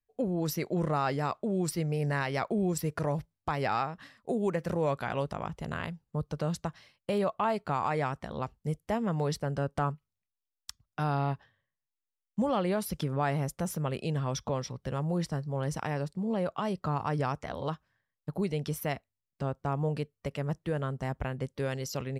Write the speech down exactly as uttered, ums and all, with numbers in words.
uusi ura ja uusi minä ja uusi kroppa ja uudet ruokailutavat ja näin. Mutta tuosta ei ole aikaa ajatella. Niin tämän muistan, tota, ää, mulla oli jossakin vaiheessa, tässä mä olin in-house-konsultti, mä muistan, että mulla oli se ajatus, että mulla ei ole aikaa ajatella. Ja kuitenkin se tota, munkin tekemät työnantajabrändityö, niin se oli